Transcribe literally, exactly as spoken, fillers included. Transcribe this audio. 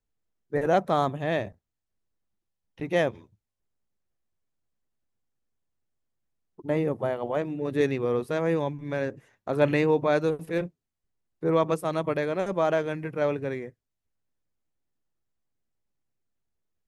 मेरा काम है। ठीक है। नहीं हो पाएगा भाई, मुझे नहीं भरोसा है भाई वहां पे मैं। अगर नहीं हो पाया तो फिर फिर वापस आना पड़ेगा ना, बारह घंटे ट्रैवल करके।